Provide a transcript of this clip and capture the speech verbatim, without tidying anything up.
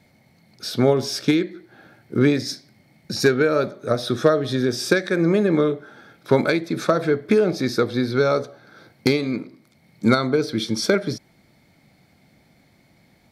small skip with the word Asufah, which is the second minimal from eighty-five appearances of this word in Numbers, which in itself is